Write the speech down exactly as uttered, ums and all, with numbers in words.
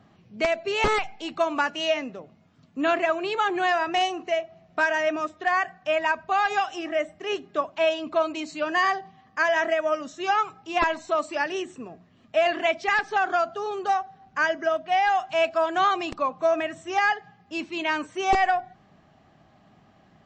De pie y combatiendo, nos reunimos nuevamente para demostrar el apoyo irrestricto e incondicional a la revolución y al socialismo, el rechazo rotundo al bloqueo económico, comercial y financiero